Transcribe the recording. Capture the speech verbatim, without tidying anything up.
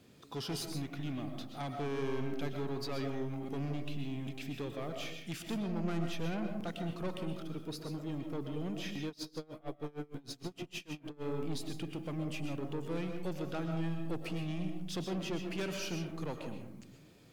korzystny klimat, aby tego rodzaju pomniki likwidować. I w tym momencie takim krokiem, który postanowiłem podjąć, jest to, aby zwrócić się do Instytutu Pamięci Narodowej o wydanie opinii, co będzie pierwszym krokiem.